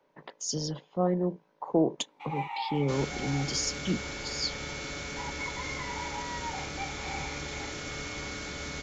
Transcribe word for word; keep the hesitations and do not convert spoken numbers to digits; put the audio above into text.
acts as a final court of appeal in disputes.